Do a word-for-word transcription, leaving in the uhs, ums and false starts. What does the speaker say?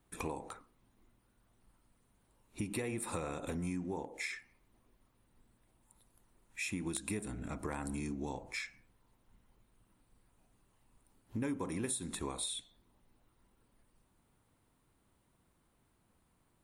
clock. He gave her a new watch. She was given a brand new watch. Nobody listened to us.